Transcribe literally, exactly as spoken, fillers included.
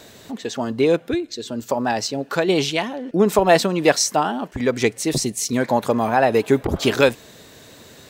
Donc, que ce soit un D E P, que ce soit une formation collégiale ou une formation universitaire. Puis l'objectif, c'est de signer un contrat moral avec eux pour qu'ils reviennent